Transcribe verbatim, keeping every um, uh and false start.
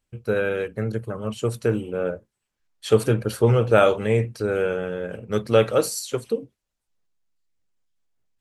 كندريك لامار، شفت ال شفت البرفورمر بتاع اغنيه نوت لايك اس؟ شفته؟